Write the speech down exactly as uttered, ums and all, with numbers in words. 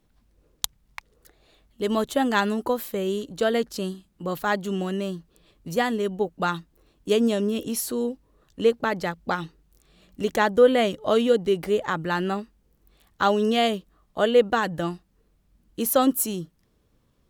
Lemotchwenganum kɔfɛyi jɔlɛchĩ bɔfɛ ajumɔnɛ̃ vian lebokpa yɛnyɛmie isu lekpajakpa likadolɛ ɔyɔ degre ablanɔ awunyɛ ɔlɛ badɔ isɔnti